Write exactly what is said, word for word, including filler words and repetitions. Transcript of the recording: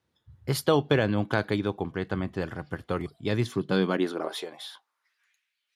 Esta ópera nunca ha caído completamente del repertorio y ha disfrutado de varias grabaciones.